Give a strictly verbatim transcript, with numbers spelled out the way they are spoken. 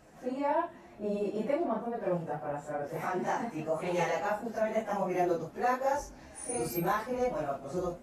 Y, y tengo un montón de preguntas para hacerte. Fantástico, genial. Acá justamente estamos mirando tus placas, sí. tus imágenes. Bueno, nosotros